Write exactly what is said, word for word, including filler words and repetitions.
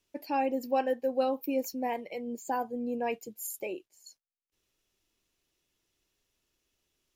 Retired as one of the wealthiest men in the southern United States.